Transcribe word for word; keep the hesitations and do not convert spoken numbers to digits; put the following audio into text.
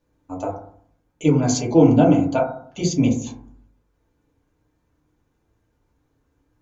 e una seconda meta di Smith.